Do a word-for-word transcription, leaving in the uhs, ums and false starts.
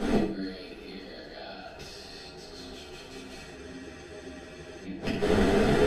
Right here.